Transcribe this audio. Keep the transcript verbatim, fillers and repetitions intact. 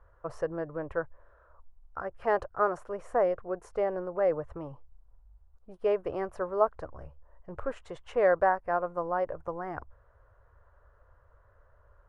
said Midwinter. "I can't honestly say it would stand in the way with me." He gave the answer reluctantly, and pushed his chair back out of the light of the lamp.